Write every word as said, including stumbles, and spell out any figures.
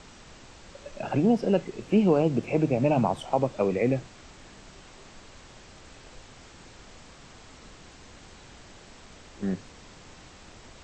خليني اسالك، في هوايات بتحب تعملها مع صحابك او العيله؟ مم.